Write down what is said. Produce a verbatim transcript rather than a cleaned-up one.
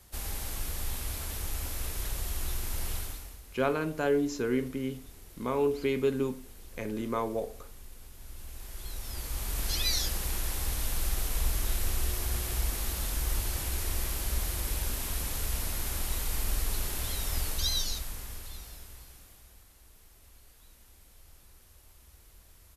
Jalan Tari Serimpi, Mount Faber Loop and Limau Walk.